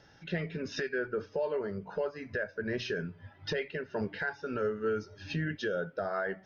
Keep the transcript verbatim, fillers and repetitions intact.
We can consider the following quasi-definition taken from Casanova's Fuga dei